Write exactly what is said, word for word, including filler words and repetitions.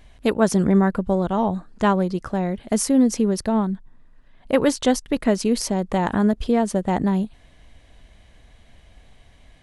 "It wasn't remarkable at all," Dolly declared, as soon as he was gone. "It was just because you said that on the piazza that night."